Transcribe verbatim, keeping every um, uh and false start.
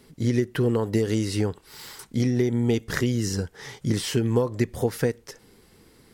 Il les tourne en dérision, il les méprise, il se moque des prophètes.